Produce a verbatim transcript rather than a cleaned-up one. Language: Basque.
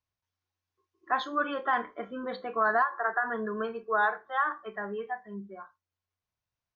Kasu horietan ezinbestekoa da tratamendu medikua hartzea eta dieta zaintzea.